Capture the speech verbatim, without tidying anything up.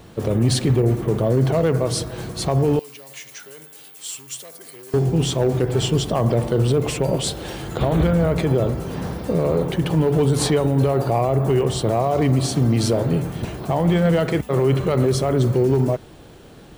და მის კიდევ უფრო გავითარებას საბოლოო ჯამში ჩვენ ზუსტად ევროპულ საუკეთესო სტანდარტებზე გვსვავს. გამომდინარე აქედან თვითონ ოპოზიციამ უნდა გაარკვიოს რა არის მისი მიზანი. გამომდინარე აქედან რომ ითქვან ეს არის ბოლო